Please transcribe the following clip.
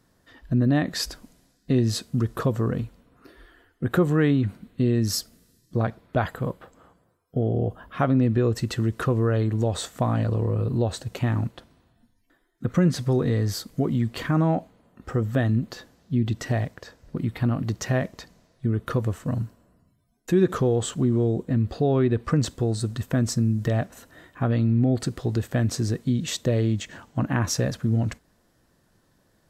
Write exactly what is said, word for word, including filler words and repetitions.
And the next is recovery. Recovery is like backup, or having the ability to recover a lost file or a lost account. The principle is, what you cannot prevent, you detect. What you cannot detect, you recover from. Through the course, we will employ the principles of defense in depth, having multiple defenses at each stage on assets we want to.